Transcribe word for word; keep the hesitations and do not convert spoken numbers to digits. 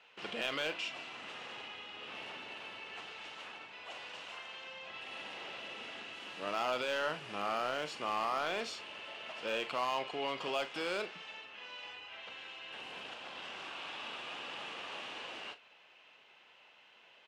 The damage. Run out of there. Nice, nice. Stay calm, cool, and collected.